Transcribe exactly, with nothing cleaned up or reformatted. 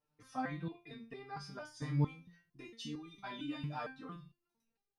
Fairo entenas la semojn de ĉiuj aliaj aĵoj.